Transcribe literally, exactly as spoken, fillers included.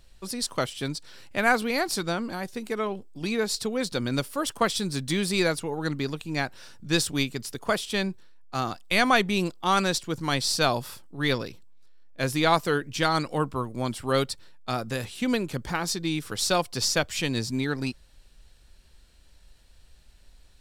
these questions, and as we answer them, I think it'll lead us to wisdom. And the first question's a doozy. That's what we're going to be looking at this week. It's the question, uh, am I being honest with myself, really? As the author John Ortberg once wrote, uh, the human capacity for self-deception is nearly